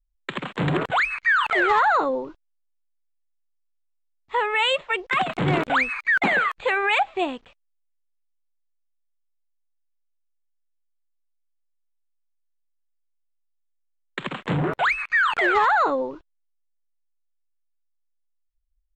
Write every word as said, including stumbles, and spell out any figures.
Whoa! Hooray for Guy Service! Terrific! Whoa!